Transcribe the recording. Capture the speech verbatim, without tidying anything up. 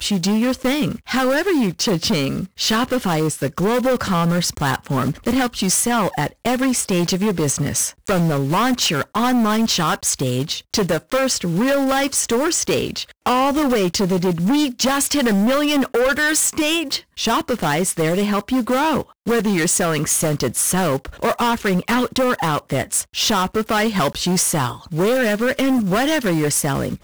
you do your thing, however you cha-ching. Shopify is the global commerce platform that helps you sell at every stage of your business. From the launch your online shop stage to the first real-life store stage, all the way to the did we just hit a million orders stage. Shopify's there to help you grow. Whether you're selling scented soap or offering outdoor outfits, Shopify helps you sell. Wherever and whatever you're selling,